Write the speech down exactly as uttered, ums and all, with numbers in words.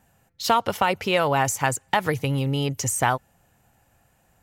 Shopify P O S has everything you need to sell.